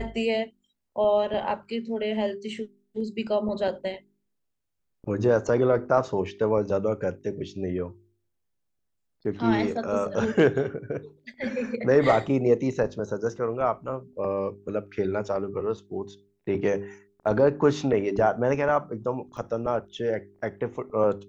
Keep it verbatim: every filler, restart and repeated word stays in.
रहती है और आपके थोड़े हेल्थ इश्यूज भी कम हो जाते हैं। मुझे ऐसा क्यों लगता है आप सोचते बहुत ज्यादा और करते कुछ नहीं हो, क्योंकि हाँ ऐसा तो जरूर नहीं बाकी नियति सच में सजेस्ट करूंगा आप ना मतलब खेलना चालू करो स्पोर्ट्स, ठीक है। अगर कुछ नहीं है, मैंने कह रहा आप एकदम खतरनाक अच्छे एक्टिव